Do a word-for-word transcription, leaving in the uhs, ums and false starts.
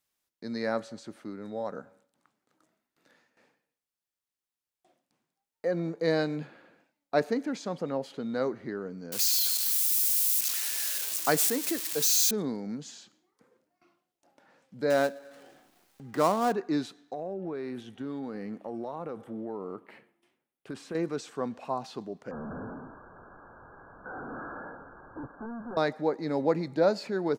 in the absence of food and water. And, and I think there's something else to note here in this. I think it assumes that God is always doing a lot of work to save us from possible pain. Like what, you know, what he does here with